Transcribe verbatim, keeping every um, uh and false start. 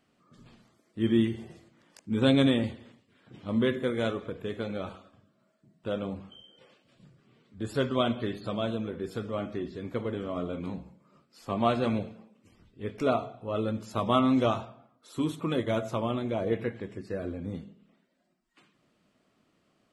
ఇది నిజంగానే అంబేద్కర్ గారు ప్రత్యేకంగా తను డిసడ్వాంటేజ్ సమాజంలో డిసడ్వాంటేజ్ వెనుకబడిన వాళ్లను సమాజము ఎట్లా వాళ్ళని సమానంగా చూసుకునే కాదు సమానంగా అయ్యేటట్టు ఎట్లా చేయాలని